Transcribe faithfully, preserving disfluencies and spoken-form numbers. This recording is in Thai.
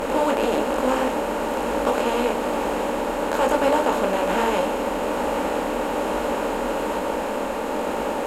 พูดอีกว่าโอเคเขาจะไปเลิกกับคนนั้นให้